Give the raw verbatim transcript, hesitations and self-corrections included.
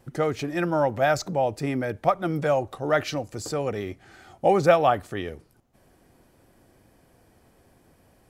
Coach an intramural basketball team at Putnamville Correctional Facility. What was that like for you?